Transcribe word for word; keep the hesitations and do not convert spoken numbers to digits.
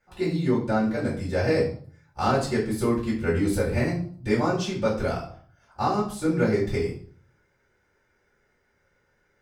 के ही योगदान का नतीजा है। आज के एपिसोड की प्रोड्यूसर हैं देवांशी बत्रा। आप सुन रहे थे